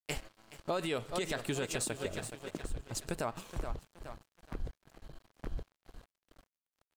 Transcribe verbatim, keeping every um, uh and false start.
Oddio, chi è che ha chiuso l'accesso a chiave? Aspetta, ma...